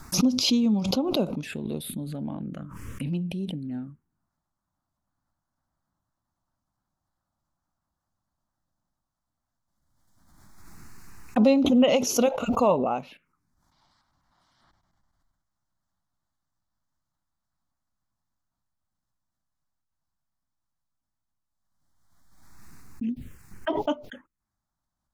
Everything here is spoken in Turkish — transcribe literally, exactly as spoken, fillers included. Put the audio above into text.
Aslında çiğ yumurta mı dökmüş oluyorsun o zaman da? Emin değilim ya. Benimkinde ekstra kakao var.